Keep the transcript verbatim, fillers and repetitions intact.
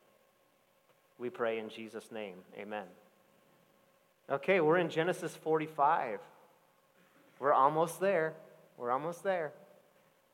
We pray in Jesus' name, amen. Okay, we're in Genesis forty-five. We're almost there. We're almost there.